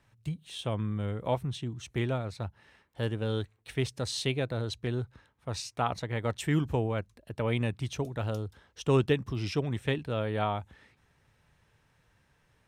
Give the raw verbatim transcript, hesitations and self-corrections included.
de som øh, offensiv spiller. Altså, havde det været Kvist og Sikker, der havde spillet fra start, så kan jeg godt tvivle på, at, at der var en af de to, der havde stået den position i feltet, og jeg